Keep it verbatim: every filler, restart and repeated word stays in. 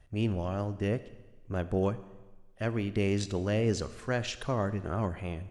Meanwhile, Dick, my boy, every day's delay is a fresh card in our hand.